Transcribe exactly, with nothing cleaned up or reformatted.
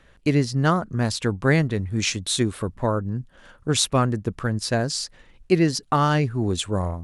"It is not Master Brandon who should sue for pardon," responded the princess. "It is I who was wrong.